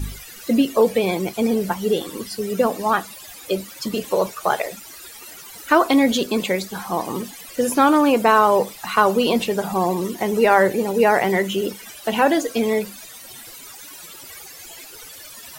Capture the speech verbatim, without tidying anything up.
to be open and inviting, so you don't want it to be full of clutter. How energy enters the home, because it's not only about how we enter the home, and we are, you know, we are energy, but how does energy